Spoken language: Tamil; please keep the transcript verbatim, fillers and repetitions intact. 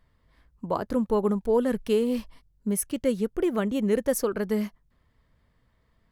பாத்ரூம் போகணும் போல இருக்கே... மிஸ் கிட்ட எப்படி வண்டிய நிறுத்த சொல்றது?